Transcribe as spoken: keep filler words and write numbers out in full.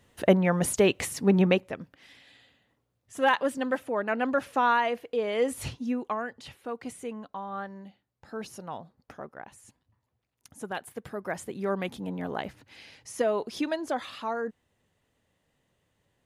and your mistakes when you make them. So that was number four. Now, number five is you aren't focusing on personal progress. So that's the progress that you're making in your life. So humans are hard